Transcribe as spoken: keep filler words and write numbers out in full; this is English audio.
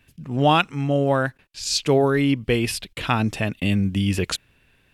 want more story-based content in these experiences.